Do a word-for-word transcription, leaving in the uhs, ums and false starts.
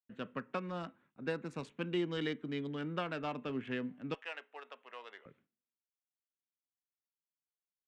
പെട്ടെന്ന് അദ്ദേഹത്തെ സസ്പെൻഡ് ചെയ്യുന്നതിലേക്ക് നീങ്ങുന്നു. എന്താണ് യഥാർത്ഥ വിഷയം? എന്തൊക്കെയാണ് ഇപ്പോഴത്തെ പുരോഗതികൾ?